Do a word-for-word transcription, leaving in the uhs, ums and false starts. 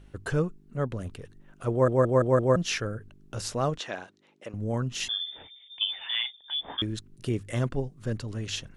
a coat or blanket, a wore, wore, wore, wore, worn shirt, a slouch hat, and worn shoes gave ample ventilation.